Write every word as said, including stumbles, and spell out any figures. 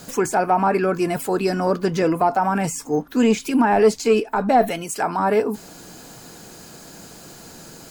Șeful salvamarilor din Eforie Nord, Gelu Vatamanescu. Turiștii, mai ales cei abia veniți la mare,